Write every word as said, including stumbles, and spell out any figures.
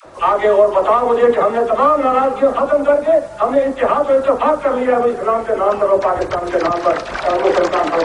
आगे और बताओ मुझे कि हमने तमाम नाराजगियां खत्म करके हमने इत्तेहाद और इत्तेफाक कर लिया है इस्लाम के नाम पर और पाकिस्तान के नाम पर।